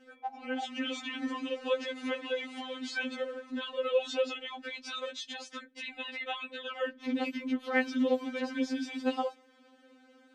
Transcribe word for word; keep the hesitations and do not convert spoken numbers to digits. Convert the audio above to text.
There's just in from the budget-friendly food center. Domino's has a new pizza that's just thirteen ninety-nine delivered, connecting to friends and local businesses in town.